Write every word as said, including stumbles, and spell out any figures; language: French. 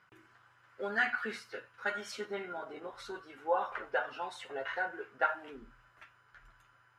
On incruste traditionnellement des morceaux d'ivoire ou d'argent sur la table d'harmonie.